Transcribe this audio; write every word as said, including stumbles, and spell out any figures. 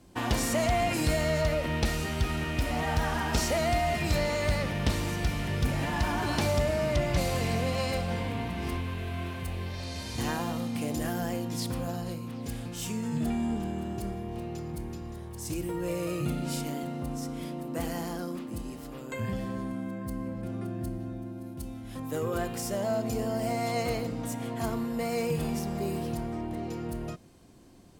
Situations bow before the works of your hands amaze me.